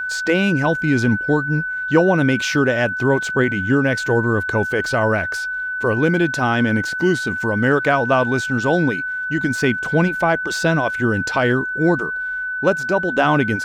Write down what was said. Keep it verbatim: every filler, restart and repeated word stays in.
Staying healthy is important. You'll want to make sure to add throat spray to your next order of Cofix R X. For a limited time and exclusive for America Out Loud listeners only, you can save twenty-five percent off your entire order. Let's double down against